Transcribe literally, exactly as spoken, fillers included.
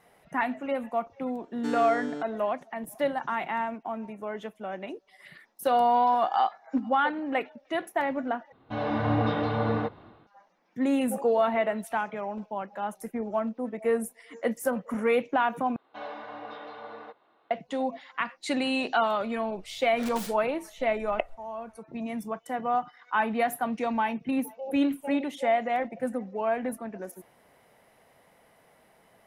thankfully I've got to learn a lot, and still I am on the verge of learning. So uh, one like tips that I would love, please go ahead and start your own podcast if you want to, because it's a great platform to actually uh, you know share your voice, share your thoughts, opinions, whatever ideas come to your mind. Please feel free to share there, because the world is going to listen.